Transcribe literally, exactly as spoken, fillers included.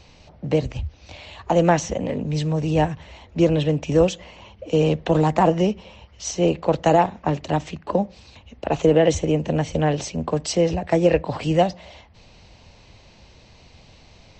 verde. Además, en el mismo día, viernes veintidós, eh, por la tarde se cortará al tráfico para celebrar ese Día Internacional sin Coches la calle Recogidas